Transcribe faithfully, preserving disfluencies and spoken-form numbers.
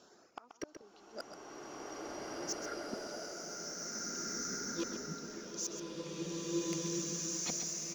After thinking